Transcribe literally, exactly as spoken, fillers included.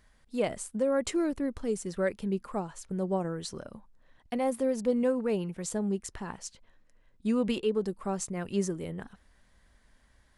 Yes, there are two or three places where it can be crossed when the water is low, and as there has been no rain for some weeks past, you will be able to cross now easily enough.